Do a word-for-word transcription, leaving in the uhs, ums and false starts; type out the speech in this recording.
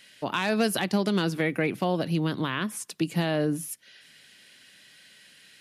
Well, I was, I told him I was very grateful that he went last because